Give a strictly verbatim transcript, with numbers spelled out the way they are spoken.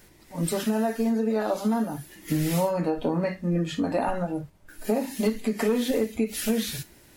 Und so schneller gehen sie wieder auseinander. Ja, da mitten nimmt mal der andere. Okay? Nicht gekrische, es geht frische.